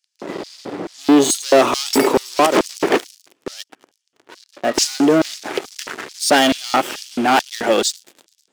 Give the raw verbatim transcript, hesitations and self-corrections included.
use the hot and cold water. Right. That's what I'm doing. Signing off, not your host.